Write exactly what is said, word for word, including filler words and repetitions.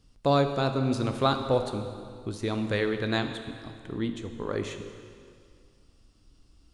Five fathoms and a flat bottom was the unvaried announcement after each operation.